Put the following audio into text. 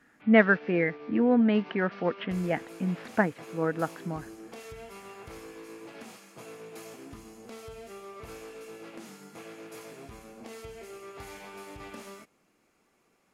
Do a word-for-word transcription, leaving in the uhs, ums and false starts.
Never fear, you will make your fortune yet, in spite of Lord Luxmore.